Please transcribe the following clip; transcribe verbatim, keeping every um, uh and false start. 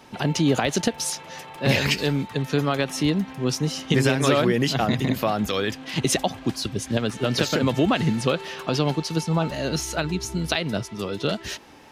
Anti-Reisetipps äh, ja. im, im Filmmagazin, wo es nicht hingehen soll. Wir sagen euch, wo ihr nicht hinfahren sollt. Ist ja auch gut zu wissen, ne? Sonst hört man immer, wo man hin soll. Aber es ist auch mal gut zu wissen, wo man es am liebsten sein lassen sollte.